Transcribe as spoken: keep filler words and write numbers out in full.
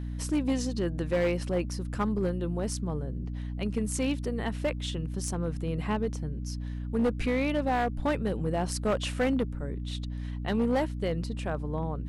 Leslie visited the various lakes of Cumberland and Westmoreland, and conceived an affection for some of the inhabitants, when the period of our appointment with our Scotch friend approached, and we left them to travel on.